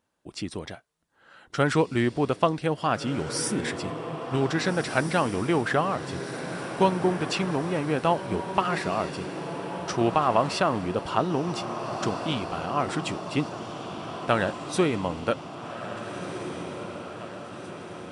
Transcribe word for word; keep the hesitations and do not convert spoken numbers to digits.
武器作战。传说吕布的方天画戟有四十斤，鲁智深的禅杖有六十二斤，关公的青龙偃月刀有八十二斤，楚霸王项羽的盘龙戟重一百二十九斤。当然，最猛的